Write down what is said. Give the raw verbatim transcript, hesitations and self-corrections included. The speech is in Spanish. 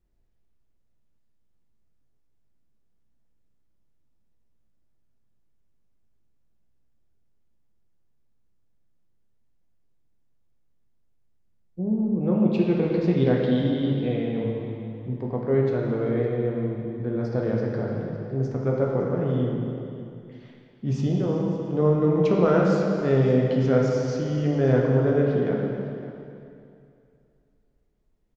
Uh, no mucho, yo creo que seguir aquí, eh, un poco aprovechando de, mm, de las tareas acá en, en esta plataforma y, y sí, no, no, no mucho más, eh, quizás sí me da como la energía.